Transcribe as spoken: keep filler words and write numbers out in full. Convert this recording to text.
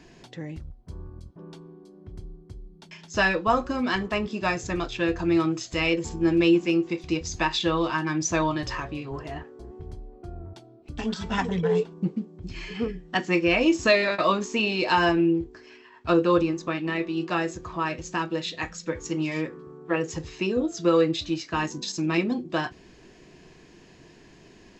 So welcome and thank you guys so much for coming on today. This is an amazing fiftieth special and I'm so honoured to have you all here. Thank you for having me. That's okay. So obviously, um, oh, the audience won't know, but you guys are quite established experts in your relative fields. We'll introduce you guys in just a moment, but